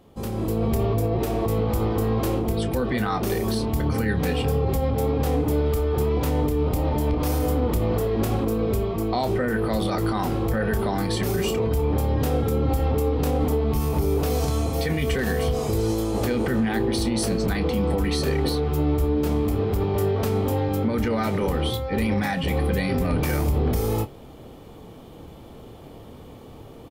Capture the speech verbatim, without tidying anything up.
Scorpion Optics, a clear vision. all predator calls dot com, Predator Calling Superstore. Timney Triggers, field-proven accuracy since nineteen forty-six. Mojo Outdoors, it ain't magic if it ain't mojo.